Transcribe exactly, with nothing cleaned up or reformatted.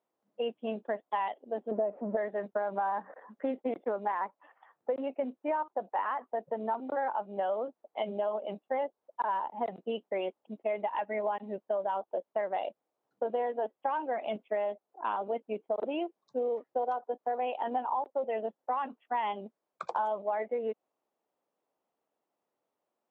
eighteen percent. This is a conversion from a P C to a Mac. But you can see off the bat that the number of no's and no interest uh, has decreased compared to everyone who filled out the survey. So there's a stronger interest uh, with utilities who filled out the survey. And then also there's a strong trend of larger utilities